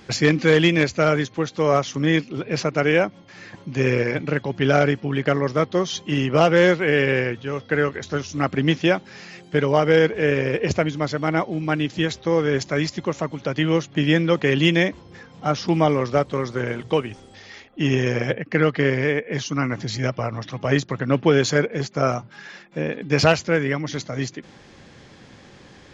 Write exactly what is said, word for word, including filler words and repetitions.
El presidente del I N E está dispuesto a asumir esa tarea de recopilar y publicar los datos y va a haber, eh, yo creo que esto es una primicia, pero va a haber eh, esta misma semana un manifiesto de estadísticos facultativos pidiendo que el I N E asuma los datos del COVID. Y eh, creo que es una necesidad para nuestro país porque no puede ser este eh, desastre, digamos, estadístico.